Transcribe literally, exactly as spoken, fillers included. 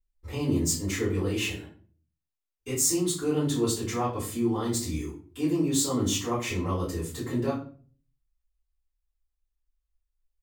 Companions in tribulation. It seems good unto us to drop a few lines to you, giving you some instruction relative to conduct